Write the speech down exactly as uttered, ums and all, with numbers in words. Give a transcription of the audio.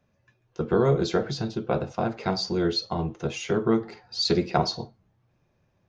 The borough is represented by five councillors on the Sherbrooke City Council.